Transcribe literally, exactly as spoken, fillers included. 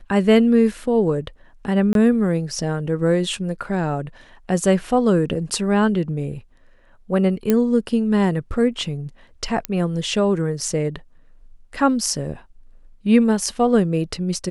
I then moved forward, and a murmuring sound arose from the crowd as they followed and surrounded me, when an ill-looking man approaching tapped me on the shoulder and said, "Come, sir, you must follow me to Mister